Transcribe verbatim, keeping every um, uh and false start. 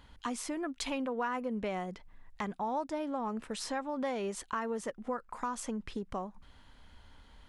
I soon obtained a wagon bed, and all day long for several days I was at work crossing people.